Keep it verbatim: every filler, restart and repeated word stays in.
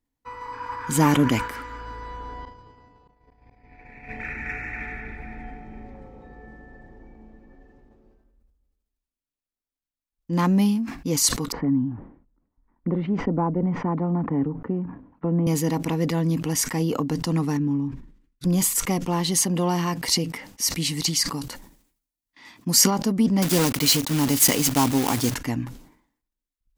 Zárodek. Nami je spocený. Drží se bábiny sádalnaté ruky, vlny jezera pravidelně pleskají o betonové molu. Z městské pláže sem doléhá křik, spíš vřískot. Musela to být neděle, když je tu na dece i s bábou a dětkem.